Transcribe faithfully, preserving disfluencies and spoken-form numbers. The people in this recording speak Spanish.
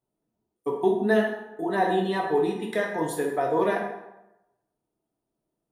propugna una línea política conservadora